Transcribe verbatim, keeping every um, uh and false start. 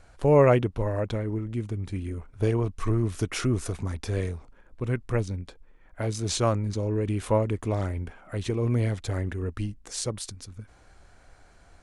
Before I depart, I will give them to you. They will prove the truth of my tale. But at present, as the sun is already far declined, I shall only have time to repeat the substance of it.